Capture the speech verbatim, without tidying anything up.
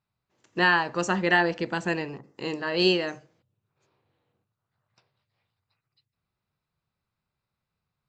Nada, cosas graves que pasan en, en la vida.